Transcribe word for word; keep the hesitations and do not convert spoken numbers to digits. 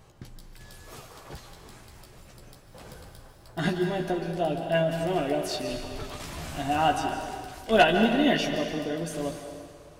Rimane tanto tardi. Eh, no, ragazzi. Eh, Asia. Ora, il mid lane ci fa perdere questa volta.